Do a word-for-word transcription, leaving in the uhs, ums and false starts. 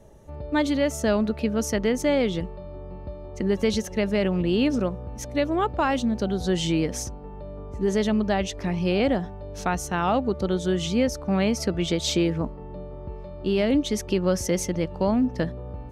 uma direção do que você deseja. Se deseja escrever um livro, escreva uma página todos os dias. Se deseja mudar de carreira, faça algo todos os dias com esse objetivo. E antes que você se dê conta,